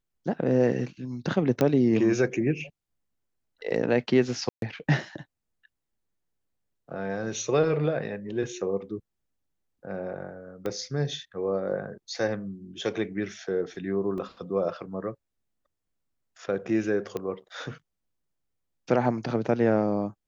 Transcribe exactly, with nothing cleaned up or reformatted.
لا، آه، المنتخب الإيطالي م- كيزا كبير. آه، لا، كيزا الصغير. آه يعني الصغير لا، يعني لسه برضه. آه بس ماشي، هو ساهم بشكل كبير في, في اليورو اللي خدوها آخر مرة، فكيزا يدخل برضه. بصراحة منتخب إيطاليا